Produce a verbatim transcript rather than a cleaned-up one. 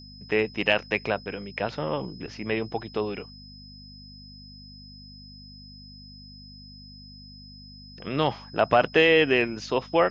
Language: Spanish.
de tirar teclas, pero en mi caso sí me dio un poquito duro. No, la parte del software